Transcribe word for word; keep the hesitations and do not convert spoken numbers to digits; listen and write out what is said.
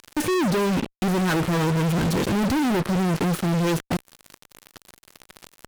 if you don't even have a problem with influencers, and you don't have a problem with influencers,